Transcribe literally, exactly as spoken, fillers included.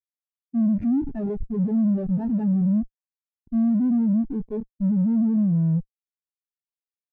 Il joue avec ses demi-heures Barbarelli, qui une des étaient de deuxième ligne.